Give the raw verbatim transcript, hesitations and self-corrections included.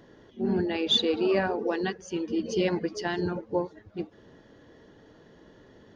w'umunyanigeriya wanatsindiye igihembo cya Nobel nibwo yavutse.